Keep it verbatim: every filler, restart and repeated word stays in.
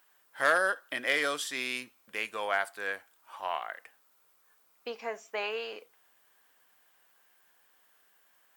Her and A O C, they go after hard. Because they...